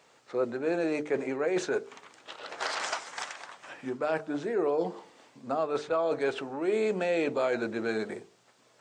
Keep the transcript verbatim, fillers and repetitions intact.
So the divinity can erase it. You're back to zero. Now the cell gets remade by the divinity.